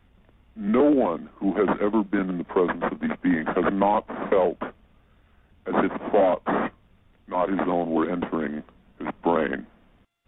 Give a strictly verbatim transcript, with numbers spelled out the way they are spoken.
No one who has ever been in the presence of these beings has not felt as if thoughts, not his own, were entering his brain.